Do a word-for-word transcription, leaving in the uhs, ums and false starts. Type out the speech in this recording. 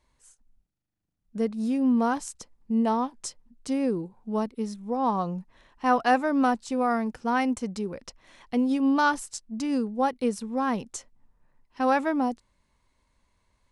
that you must not do what is wrong, however much you are inclined to do it, and you must do what is right, however much